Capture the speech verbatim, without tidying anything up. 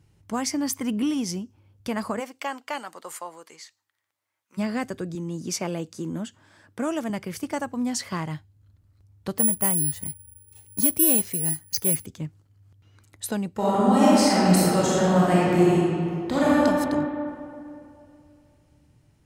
που άρχισε να στριγκλίζει και να χορεύει καν-καν από το φόβο της. Μια γάτα τον κυνήγησε, αλλά εκείνος πρόλαβε να κρυφτεί κάτω από μια σχάρα. Τότε μετάνιωσε. «Γιατί έφυγα», σκέφτηκε. «Στον υπόρροπο μου έριξα μέσα στο τόσο ένα μαδαϊτήρι. Τώρα ρωτώ αυτό».